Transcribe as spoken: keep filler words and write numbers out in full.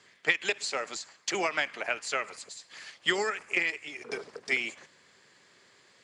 paid lip service to our mental health services. You're, uh, the, the